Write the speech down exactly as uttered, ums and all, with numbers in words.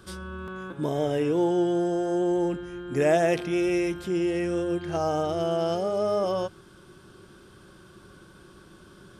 My own gratitude.